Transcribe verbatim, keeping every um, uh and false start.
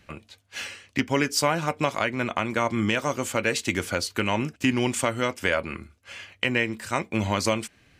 Die Polizei hat nach eigenen Angaben mehrere Verdächtige festgenommen, die nun verhört werden. In den Krankenhäusern